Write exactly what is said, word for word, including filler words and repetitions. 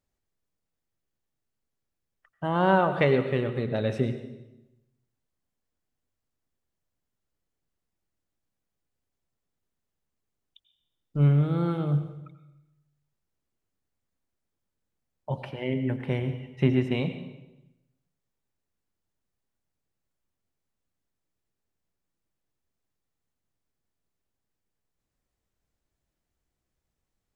Ah, ok, ok, ok, dale, sí. Mm, ok, ok. Sí, sí, sí.